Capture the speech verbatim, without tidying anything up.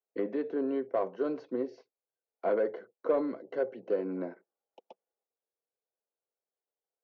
est détenu par John Smith avec comme capitaine.